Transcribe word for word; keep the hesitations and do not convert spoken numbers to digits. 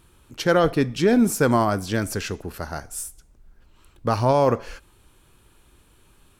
چرا که جنس ما از جنس شکوفه هست. بهار